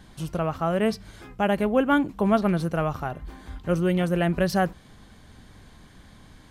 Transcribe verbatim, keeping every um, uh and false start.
a sus trabajadores para que vuelvan con más ganas de trabajar. Los dueños de la empresa